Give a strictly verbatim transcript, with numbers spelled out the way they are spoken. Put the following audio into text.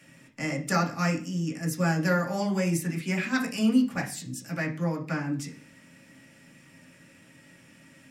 .ie as well. There are all ways that if you have any questions about broadband